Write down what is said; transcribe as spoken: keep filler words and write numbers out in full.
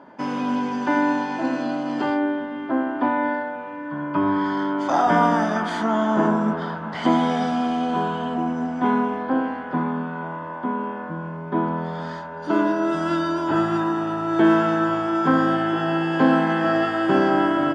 Far from pain. Ooh.